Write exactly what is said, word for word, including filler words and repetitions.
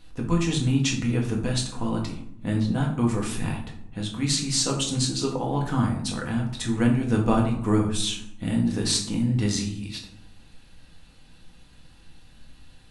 The butcher's meat should be of the best quality, and not over-fat, as greasy substances of all kinds are apt to render the body gross and the skin diseased.